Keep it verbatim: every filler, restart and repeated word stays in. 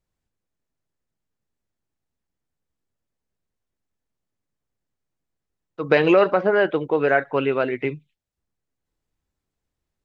तो बेंगलोर पसंद है तुमको, विराट कोहली वाली टीम?